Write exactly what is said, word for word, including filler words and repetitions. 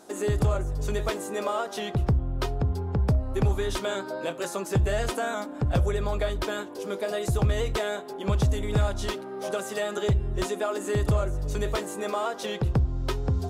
Les étoiles, ce n'est pas une cinématique. Des mauvais chemins, l'impression que c'est le destin. Elle voulait mon gagne-pain, je me canalise sur mes gains. Ils m'ont dit t'es lunatique, je suis dans le cylindré, les yeux vers les étoiles, ce n'est pas une cinématique.